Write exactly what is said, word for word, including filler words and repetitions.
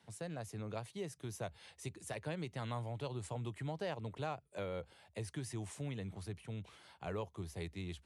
en scène, la scénographie, est-ce que ça, c'est, ça a quand même été un inventeur de formes documentaires. Donc là, euh, est-ce que c'est au fond, il a une conception, alors que ça a été, je